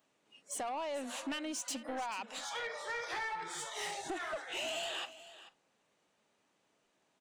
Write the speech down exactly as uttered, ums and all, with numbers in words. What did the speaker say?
So I have managed to grab